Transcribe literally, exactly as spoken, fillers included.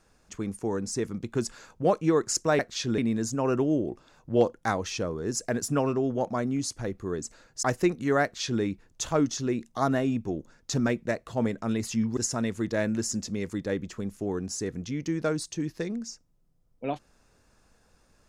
between four and seven, because what you're explaining actually is not at all what our show is, and it's not at all what my newspaper is. So I think you're actually totally unable to make that comment unless you read The Sun every day and listen to me every day between four and seven. Do you do those two things? Well, I